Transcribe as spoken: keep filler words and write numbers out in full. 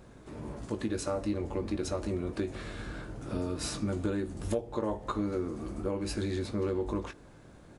Po té desáté nebo kolem té desáté minuty jsme byli o krok, dalo by se říct, že jsme byli o krok